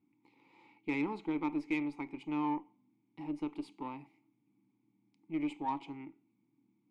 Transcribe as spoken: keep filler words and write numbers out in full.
Yeah, you know what's great about this game is like there's no heads-up display. You're just watching